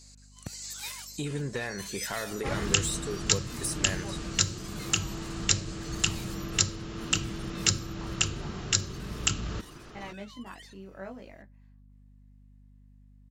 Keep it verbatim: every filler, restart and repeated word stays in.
Even then he hardly understood what this meant. And I mentioned that to you earlier.